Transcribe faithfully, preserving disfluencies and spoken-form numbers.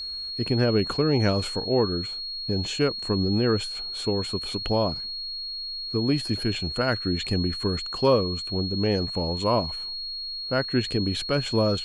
It can have a clearinghouse for orders and ship from the nearest source of supply. The least efficient factories can be first closed when demand falls off. Factories can be specialized